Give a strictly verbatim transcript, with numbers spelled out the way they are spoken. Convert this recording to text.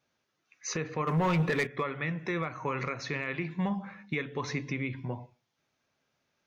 Se formó intelectualmente bajo el racionalismo y el positivismo.